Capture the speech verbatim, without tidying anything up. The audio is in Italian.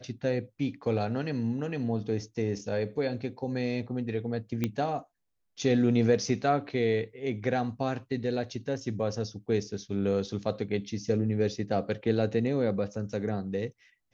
città è piccola, non è, non è molto estesa e poi anche come, come dire, come attività c'è l'università che e gran parte della città si basa su questo, sul, sul fatto che ci sia l'università, perché l'Ateneo è abbastanza grande